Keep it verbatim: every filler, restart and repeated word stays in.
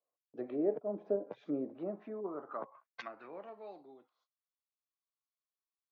De gearkomste smiet gjin fjurwurk op, mar duorre wol goed.